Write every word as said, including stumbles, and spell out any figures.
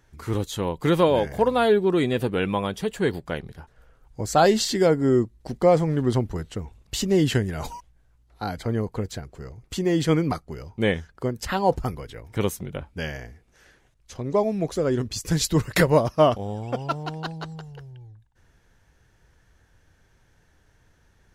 그렇죠. 그래서 네. 코로나십구로 인해서 멸망한 최초의 국가입니다. 어, 싸이 씨가 그 국가 성립을 선포했죠. 피네이션이라고. 아, 전혀 그렇지 않고요. 피네이션은 맞고요. 네. 그건 창업한 거죠. 그렇습니다. 네. 전광훈 목사가 이런 비슷한 시도를 할까봐. 어...